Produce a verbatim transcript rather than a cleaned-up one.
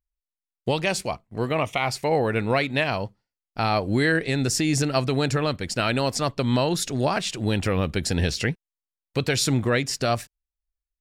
Well, guess what? We're going to fast forward, and right now, uh, we're in the season of the Winter Olympics. Now, I know it's not the most watched Winter Olympics in history, but there's some great stuff